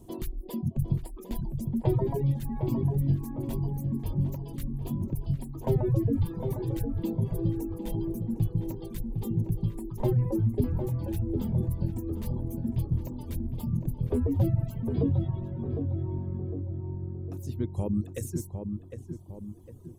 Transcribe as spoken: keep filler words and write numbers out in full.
Herzlich willkommen, es ist willkommen, es ist willkommen, es ist